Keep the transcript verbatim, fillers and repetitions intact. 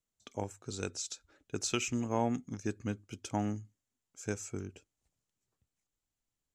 aufgesetzt, der Zwischenraum wird mit Beton verfüllt.